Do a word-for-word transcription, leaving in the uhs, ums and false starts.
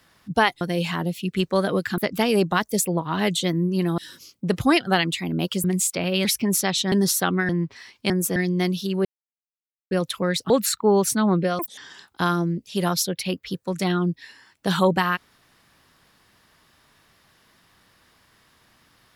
But they had a few people that would come that day. They bought this lodge. And, you know, the point that I'm trying to make is and stay. There's concession in the summer and, and, and then he would wheel tours, old school snowmobile. Um, he'd also take people down the Hoback.